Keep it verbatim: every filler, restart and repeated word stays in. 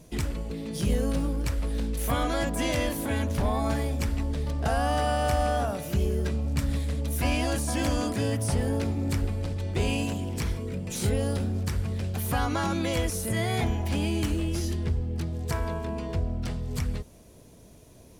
You from a different point of view. Feels too good to be true. I found my missing piece.